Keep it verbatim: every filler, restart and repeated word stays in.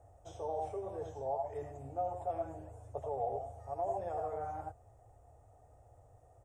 saw through this lock in no time at all, and on the other hand